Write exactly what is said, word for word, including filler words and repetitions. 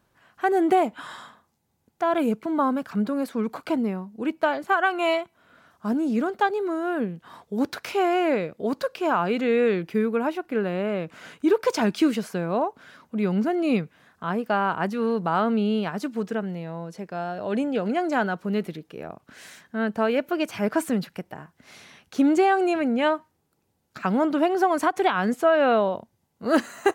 하는데 딸의 예쁜 마음에 감동해서 울컥했네요. 우리 딸 사랑해. 아니 이런 따님을 어떻게 어떻게 아이를 교육을 하셨길래 이렇게 잘 키우셨어요? 우리 영선님 아이가 아주 마음이 아주 보드랍네요. 제가 어린이 영양제 하나 보내드릴게요. 어, 더 예쁘게 잘 컸으면 좋겠다. 김재영님은요. 강원도 횡성은 사투리 안 써요.